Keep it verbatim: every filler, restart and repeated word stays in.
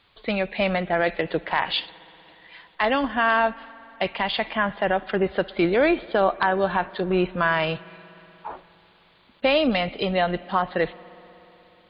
your payment directly to cash. I don't have a cash account set up for this subsidiary, so I will have to leave my payment in the undeposited